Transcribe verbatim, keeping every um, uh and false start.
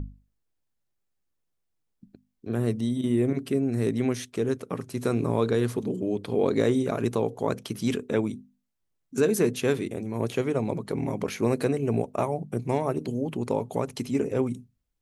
ما هي دي يمكن هي دي مشكلة ارتيتا، ان هو جاي في ضغوط، هو جاي عليه توقعات كتير قوي. زي زي تشافي يعني، ما هو تشافي لما كان مع برشلونة كان اللي موقعه ان هو عليه ضغوط وتوقعات كتير قوي.